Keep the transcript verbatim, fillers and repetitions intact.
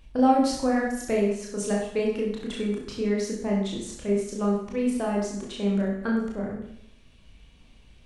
A large square of space was left vacant between the tiers of benches placed along three sides of the chamber and the throne.